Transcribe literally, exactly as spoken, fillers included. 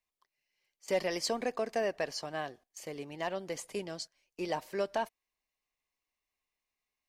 Se realizó un recorte de personal, se eliminaron destinos y la flota